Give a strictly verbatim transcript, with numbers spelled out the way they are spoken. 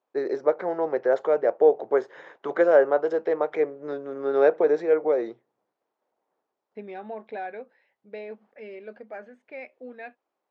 e es bacano uno meter las cosas de a poco, pues, tú que sabes más de ese tema, que no no no me puedes decir algo ahí. Sí, mi amor, claro. Ve, eh, lo que pasa es que una